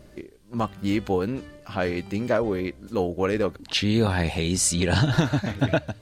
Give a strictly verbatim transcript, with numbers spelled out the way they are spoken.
墨爾本係點解會路過呢度？主要係喜事啦。